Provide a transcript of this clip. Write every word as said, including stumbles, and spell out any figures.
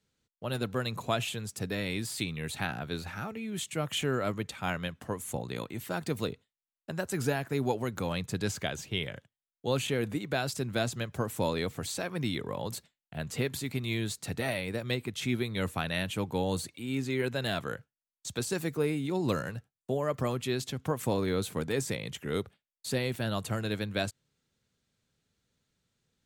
One of the burning questions today's seniors have is how do you structure a retirement portfolio effectively? And that's exactly what we're going to discuss here. We'll share the best investment portfolio for seventy-year-olds and tips you can use today that make achieving your financial goals easier than ever. Specifically, you'll learn four approaches to portfolios for this age group, safe and alternative investment.